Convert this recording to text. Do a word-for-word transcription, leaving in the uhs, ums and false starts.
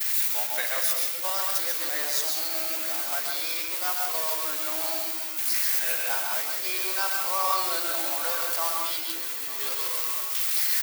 Mon père se bâtir maison, la maline la promenons, la maline la promenons, le temps il dure.